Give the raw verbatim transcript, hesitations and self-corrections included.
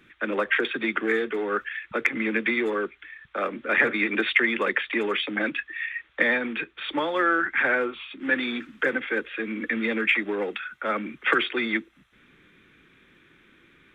an electricity grid or a community or um, a heavy industry like steel or cement. And smaller has many benefits in, in the energy world. Um, firstly, you